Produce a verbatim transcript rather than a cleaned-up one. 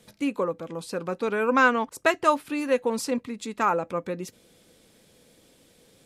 L'articolo per l'Osservatore Romano spetta offrire con semplicità la propria disponibilità